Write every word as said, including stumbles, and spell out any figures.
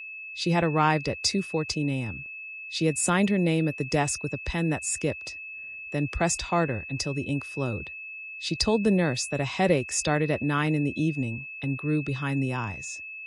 She had arrived at two fourteen a m She had signed her name at the desk with a pen that skipped, then pressed harder until the ink flowed. She told the nurse that a headache started at nine in the evening and grew behind the eyes.